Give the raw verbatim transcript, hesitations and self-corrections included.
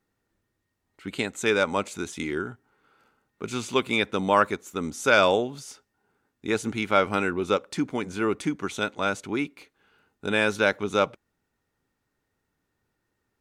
which we can't say that much this year. But just looking at the markets themselves, the S and P five hundred was up two point zero two percent last week. The NASDAQ was up